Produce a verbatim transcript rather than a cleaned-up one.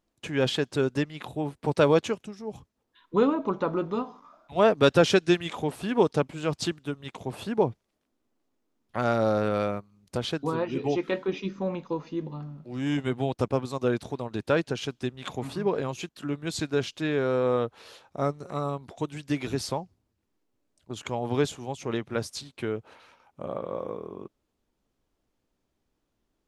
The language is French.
Tu achètes euh, des micros pour ta voiture toujours? Ouais, ouais, pour le tableau de bord. Ouais, bah t'achètes des microfibres, t'as plusieurs types de microfibres. Euh, t'achètes, Ouais, mais j'ai bon, j'ai quelques chiffons microfibres. euh. oui, mais bon, t'as pas besoin d'aller trop dans le détail. T'achètes des Mhm. microfibres et ensuite le mieux c'est d'acheter euh, un, un produit dégraissant. Parce qu'en vrai, souvent sur les plastiques, euh, euh,